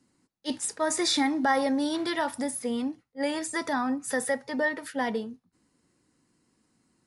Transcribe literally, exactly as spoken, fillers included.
Its possession by a meander of the Seine leaves the town susceptible to flooding.